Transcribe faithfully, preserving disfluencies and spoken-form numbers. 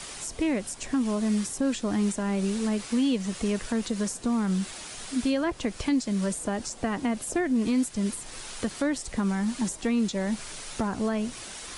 Spirits trembled in the social anxiety like leaves at the approach of a storm. The electric tension was such that at certain instants, the first comer, a stranger, brought light.